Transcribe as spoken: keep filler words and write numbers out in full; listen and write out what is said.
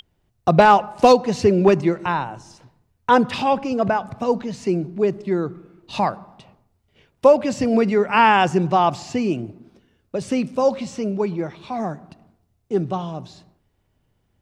about focusing with your eyes. I'm talking about focusing with your heart. Focusing with your eyes involves seeing. But see, focusing with your heart involves